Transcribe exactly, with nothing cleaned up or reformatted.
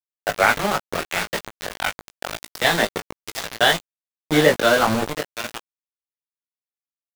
Serrano, actualmente de la Comunidad Valenciana y de la música